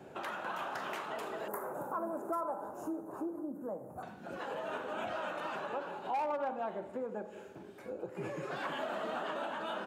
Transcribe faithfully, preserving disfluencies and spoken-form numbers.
And it was kind of shoot, hidden flame. But all of them, I could feel that.